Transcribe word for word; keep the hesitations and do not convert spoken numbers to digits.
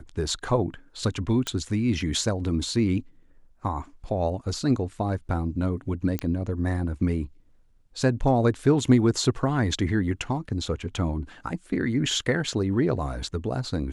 this coat. Such boots as these you seldom see. Ah, Paul, a single five-pound note would make another man of me." Said Paul, "It fills me with surprise to hear you talk in such a tone. I fear you scarcely realize the blessings